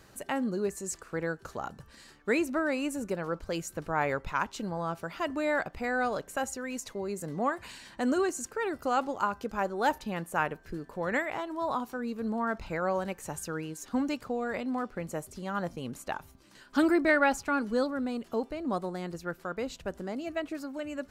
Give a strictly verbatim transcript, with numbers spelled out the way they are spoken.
and Lewis's Critter Club. Ray's Berets is going to replace the Briar Patch and will offer headwear, apparel, accessories, toys, and more. And Lewis's Critter Club will occupy the left-hand side of Pooh Corner and will offer even more apparel and accessories, home decor, and more Princess Tiana themed stuff. Hungry Bear Restaurant will remain open while the land is refurbished, but the Many Adventures of Winnie the